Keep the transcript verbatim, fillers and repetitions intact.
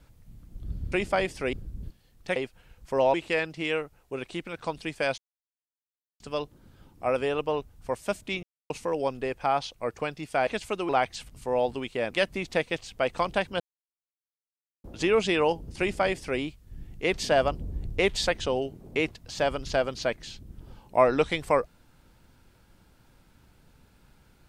three five three. Take for all weekend here with a Keeping It Country Festival are available for fifteen euros for a one-day pass or twenty-five tickets for the relax for all the weekend. Get these tickets by contact me zero zero three five three eight seven eight six zero eight seven seven six or looking for